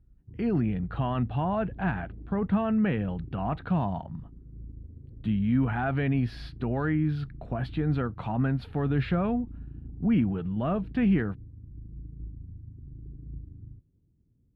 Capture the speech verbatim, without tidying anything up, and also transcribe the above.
AlienConPod at proton mail dot com. Do you have any stories, questions, or comments for the show? We would love to hear